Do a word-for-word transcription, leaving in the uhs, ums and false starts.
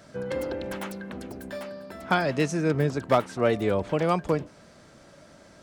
Hi, this is the Music Box Radio forty-one point